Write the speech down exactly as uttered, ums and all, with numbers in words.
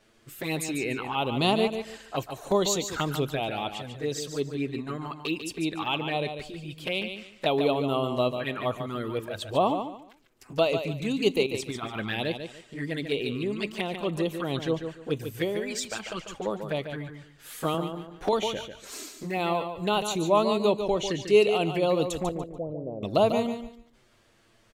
fancy and automatic, of course it comes with that option. This would be the normal eight speed automatic P D K that we all know and love and are familiar with as well. But if you do get the eight speed automatic, you're going to get a new mechanical differential with very special torque vectoring from Porsche. Now, not too long ago, Porsche did unveil the twenty twenty nine eleven.